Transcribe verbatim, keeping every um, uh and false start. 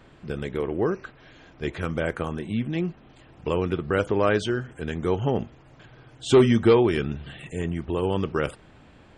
Then they go to work, they come back on the evening, blow into the breathalyzer, and then go home. So you go in and you blow on the breath.